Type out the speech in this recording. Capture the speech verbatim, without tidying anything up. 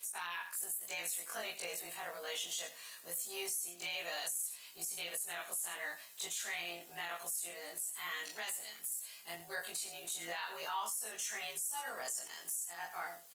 back since the Davis Free Clinic days, we've had a relationship with U C Davis, U C Davis Medical Center, to train medical students and residents. And we're continuing to do that. We also train Sutter residents at our